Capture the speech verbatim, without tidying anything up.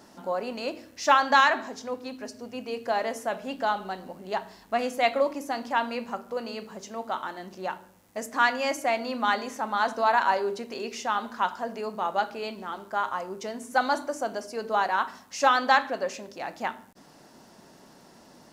गौरी ने शानदार भजनों की प्रस्तुति देकर सभी का मन मोह लिया। वहीं सैकड़ों की संख्या में भक्तों ने भजनों का आनंद लिया। स्थानीय सैनी माली समाज द्वारा आयोजित एक शाम खाखल देव बाबा के नाम का आयोजन समस्त सदस्यों द्वारा शानदार प्रदर्शन किया गया।